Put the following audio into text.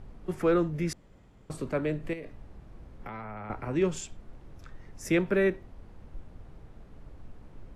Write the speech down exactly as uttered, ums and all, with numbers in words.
fueron dispuestos totalmente a, a Dios. Siempre